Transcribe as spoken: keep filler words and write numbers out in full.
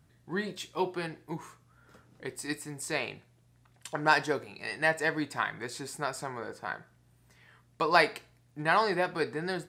reach, open, oof. It's, it's insane. I'm not joking. And that's every time. That's just not some of the time. But like, not only that, but then there's